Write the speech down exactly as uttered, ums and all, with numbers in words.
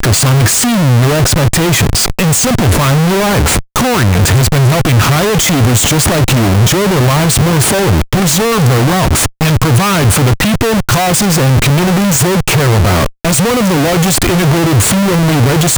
focus on exceeding your expectations and simplifying your life. Corient has been helping high achievers just like you enjoy their lives more fully, preserve their wealth, and provide for the people, causes, and communities they care about. As one of the largest integrated fee-only registered